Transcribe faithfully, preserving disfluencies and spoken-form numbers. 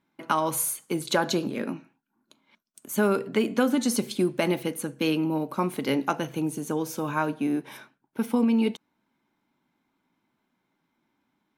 else is judging you. So they, those are just a few benefits of being more confident. Other things is also how you perform in your